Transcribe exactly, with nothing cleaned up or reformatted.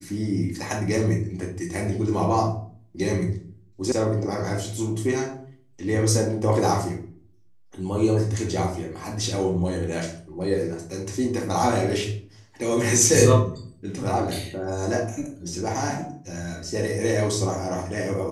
في في تحدي جامد، انت تتهني كل ده مع بعض جامد. وزي ما انت ما عرفتش تظبط فيها، اللي هي مثلا انت واخد عافيه، الميه ما تتاخدش عافيه، ما حدش قوي الميه من الاخر، الميه انت انت في انت في ملعبها يا باشا، هتبقى من ازاي؟ بالظبط. انت في ملعبها، فلا السباحه آه، بس هي رايقه قوي الصراحه، رايقه قوي